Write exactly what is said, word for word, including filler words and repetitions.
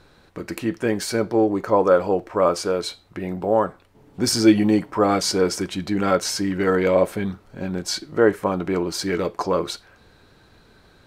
But to keep things simple, we call that whole process being born. This is a unique process that you do not see very often, and it's very fun to be able to see it up close.